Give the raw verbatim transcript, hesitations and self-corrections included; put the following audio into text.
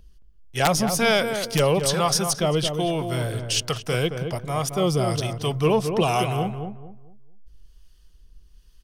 Já jsem se chtěl přihlásit s kávečkou ve čtvrtek, patnáctého září, to bylo v plánu.